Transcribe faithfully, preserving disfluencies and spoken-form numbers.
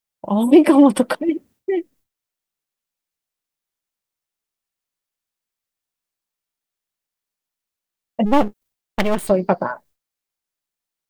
青鴨とか言って。な、あります、そういうパターン。